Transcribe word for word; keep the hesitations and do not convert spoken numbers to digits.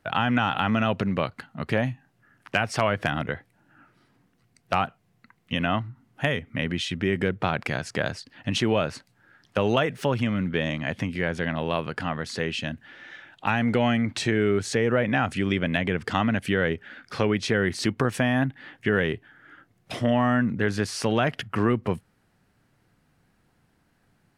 I'm not. I'm an open book, okay? That's how I found her. Thought, you know, hey, maybe she'd be a good podcast guest. And she was. Delightful human being. I think you guys are going to love the conversation. I'm going to say it right now. If you leave a negative comment, if you're a Chloe Cherry super fan, if you're a porn, there's a select group of